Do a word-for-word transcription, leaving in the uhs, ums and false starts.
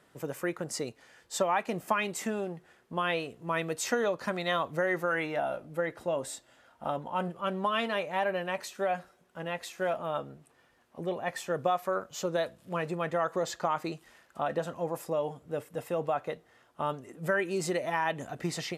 for the frequency. So I can fine tune my, my material coming out very, very, uh, very close. Um, on, on mine, I added an extra, an extra, um, a little extra buffer so that when I do my dark roast coffee, uh, it doesn't overflow the, the fill bucket. Um, very easy to add a piece of sheet